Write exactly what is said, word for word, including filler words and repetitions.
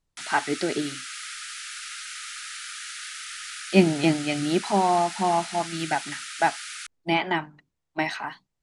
ผัดด้วยตัวเอง อย่างอย่างอย่างนี้พอพอพอมีแบบหนังแบบแนะนำไหมคะ